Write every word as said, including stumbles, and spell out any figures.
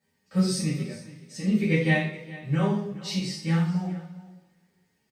Cosa significa? Significa che non ci stiamo